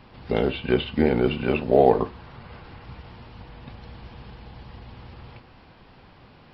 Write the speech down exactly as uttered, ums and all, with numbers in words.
And it's just, again, this is just water.